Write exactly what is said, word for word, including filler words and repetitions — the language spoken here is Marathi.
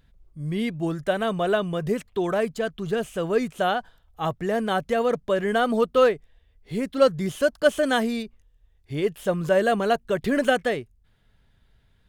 मी बोलताना मला मध्येच तोडायच्या तुझ्या सवयीचा आपल्या नात्यावर परिणाम होतोय हे तुला दिसत कसं नाही? हेच समजायला मला कठीण जातंय.